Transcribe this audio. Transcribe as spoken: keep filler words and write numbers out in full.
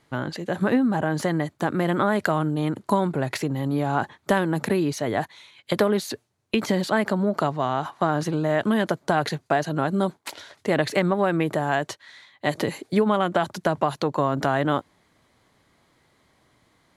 sitä. Mä ymmärrän sen, että meidän aika on niin kompleksinen ja täynnä kriisejä, että olisi itse asiassa aika mukavaa vaan silleen nojata taaksepäin ja sanoa, että no tiedäks, en mä voi mitään, että, että Jumalan tahto tapahtukoon tai no